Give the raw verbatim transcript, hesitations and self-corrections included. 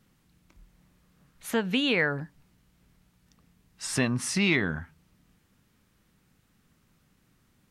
Severe. Sincere.